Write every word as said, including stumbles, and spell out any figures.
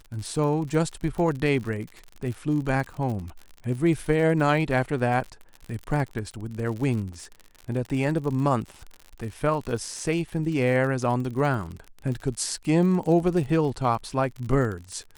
And so, just before daybreak, they flew back home. Every fair night after that, they practiced with their wings, and at the end of a month, they felt as safe in the air as on the ground, and could skim over the hilltops like birds.